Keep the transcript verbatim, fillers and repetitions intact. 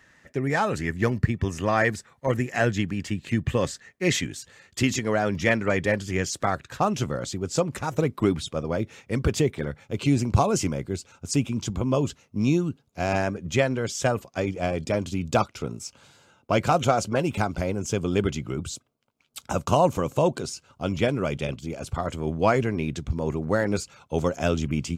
the reality of young people's lives or the L G B T Q plus issues. Teaching around gender identity has sparked controversy, with some Catholic groups, by the way, in particular, accusing policymakers of seeking to promote new um, gender self-identity doctrines. By contrast, many campaign and civil liberty groups have called for a focus on gender identity as part of a wider need to promote awareness over L G B T